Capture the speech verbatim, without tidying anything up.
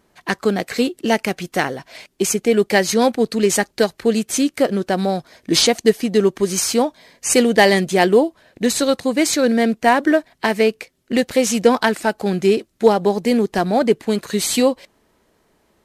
à Conakry, la capitale. Et c'était l'occasion pour tous les acteurs politiques, notamment le chef de file de l'opposition, Cellou Dalein Diallo, de se retrouver sur une même table avec le président Alpha Condé pour aborder notamment des points cruciaux